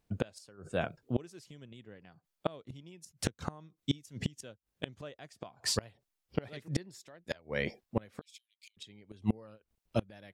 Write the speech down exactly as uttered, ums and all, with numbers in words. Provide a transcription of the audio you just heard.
best serve them. What does this human need right now? Oh, he needs to come eat some pizza and play Xbox. Right. Right. Like, it didn't start that way. When I first started coaching, it was more of that